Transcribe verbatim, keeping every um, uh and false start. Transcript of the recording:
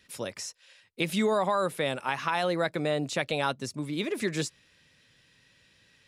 flicks. If you are a horror fan, I highly recommend checking out this movie, even if you're just